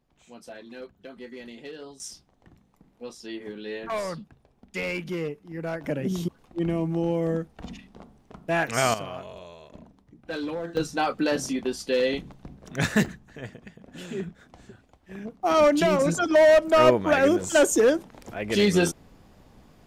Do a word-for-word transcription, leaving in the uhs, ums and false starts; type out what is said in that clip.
Once I nope, don't give you any heals. We'll see who lives. Oh, dang it! You're not gonna heal me no more. That's oh. The Lord does not bless you this day. Oh no! Jesus. The Lord not oh, bless him. I get Jesus.